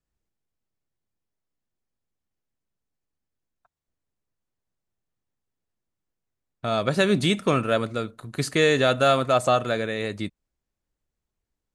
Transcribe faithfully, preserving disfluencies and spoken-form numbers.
हाँ, वैसे अभी जीत कौन रहा है, मतलब किसके ज्यादा मतलब आसार लग रहे हैं जीत?